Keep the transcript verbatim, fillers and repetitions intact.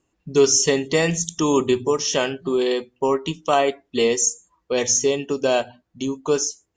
Those sentenced to deportation to a fortified place were sent to the Duke's